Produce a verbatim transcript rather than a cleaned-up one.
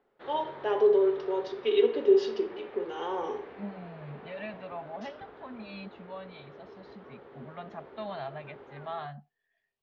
'어 나도 널 도와줄게.' 이렇게 될 수도 있겠구나. 음 예를 들어 뭐 핸드폰이 주머니에 있었을 수도 있고 물론 작동은 안 하겠지만